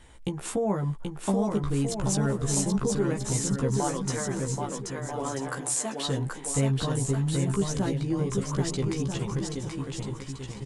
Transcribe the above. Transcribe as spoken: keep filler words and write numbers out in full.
Inform, inform all that please preserve the simple directness of their monotheism, while in conception they embody the noblest ideals of Christian teaching.